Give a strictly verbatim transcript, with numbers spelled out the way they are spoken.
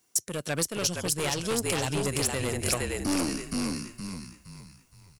pero a través de los ojos de alguien que la vive desde dentro.